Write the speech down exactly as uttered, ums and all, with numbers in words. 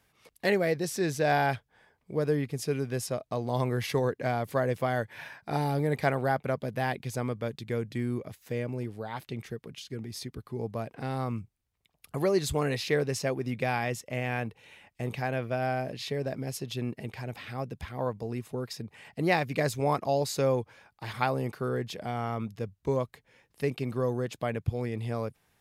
Anyway, this is, uh, whether you consider this a, a long or short uh, Friday Fire, uh, I'm going to kind of wrap it up at that because I'm about to go do a family rafting trip, which is going to be super cool. But um, I really just wanted to share this out with you guys and and kind of uh, share that message and, and kind of how the power of belief works. And, and yeah, if you guys want also, I highly encourage um, the book Think and Grow Rich by Napoleon Hill.